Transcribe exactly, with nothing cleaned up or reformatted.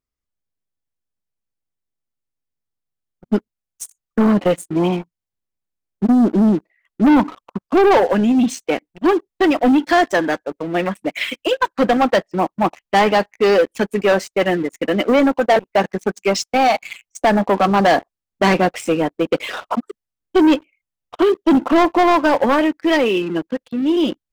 うん、そうですね。うんうん。もう心を鬼にして、ほんとに鬼母ちゃんだったと思いますね。今子供たちも、もう大学卒業してるんですけどね、上の子大学卒業して、下の子がまだ大学生やっていて、ほんとにほんとに高校が終わるくらいの時に